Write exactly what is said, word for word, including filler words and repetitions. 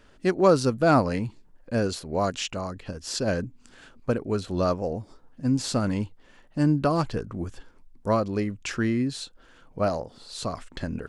It was a valley, as the watchdog had said, but it was level and sunny and dotted with broad-leaved trees, well, soft, tender